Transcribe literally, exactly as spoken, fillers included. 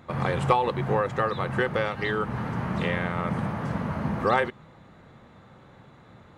I installed it before I started my trip out here, and driving